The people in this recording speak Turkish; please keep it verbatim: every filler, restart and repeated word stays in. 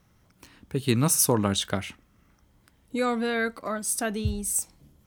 Peki nasıl sorular çıkar? Your work or studies.